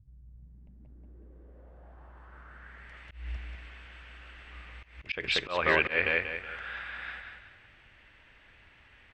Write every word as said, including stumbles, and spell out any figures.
Check, check spell here today.